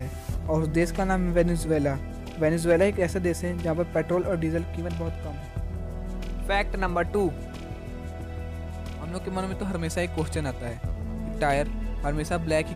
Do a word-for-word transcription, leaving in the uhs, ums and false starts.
और उस देश का नाम है वेनेजुएला। वेनेजुएला एक ऐसा देश है जहाँ पर पेट्रोल और डीजल की कीमत बहुत कम है। फैक्ट नंबर टू, हम लोग के मन में तो हमेशा एक क्वेश्चन आता है, टायर हमेशा ब्लैक ही